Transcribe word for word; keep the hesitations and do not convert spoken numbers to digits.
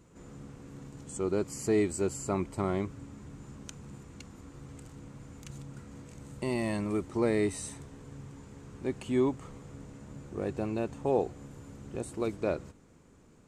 So that saves us some time. And we place the cube right on that hole, just like that.